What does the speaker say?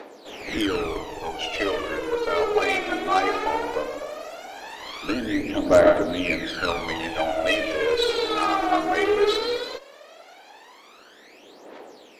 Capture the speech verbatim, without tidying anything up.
heal those children without laying a knife on them. Then you come back to me and tell me you don't need this, and I, I may listen.